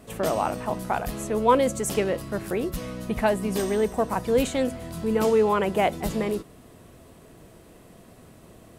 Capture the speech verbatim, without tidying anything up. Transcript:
for a lot of health products. So one is just give it for free, because these are really poor populations. We know we want to get as many